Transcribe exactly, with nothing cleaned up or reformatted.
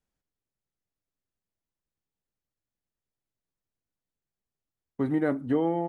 Pues mira, yo